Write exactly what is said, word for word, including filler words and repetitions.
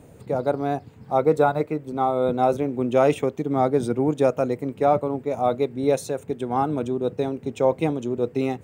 कि अगर मैं आगे जाने की ना, नाज़रीन गुंजाइश होती तो मैं आगे ज़रूर जाता, लेकिन क्या करूं कि आगे बी एस एफ़ के जवान मौजूद होते हैं, उनकी चौकियां मौजूद होती हैं